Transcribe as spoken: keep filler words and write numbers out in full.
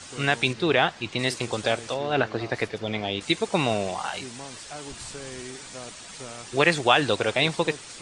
una pintura y tienes que encontrar todas las cositas que te ponen ahí. Tipo como... Ay, Where's Waldo? Creo que hay un juego que